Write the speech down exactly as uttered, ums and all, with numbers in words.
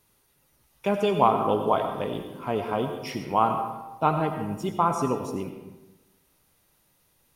家姐話老圍里係喺荃灣，但係唔知巴士路線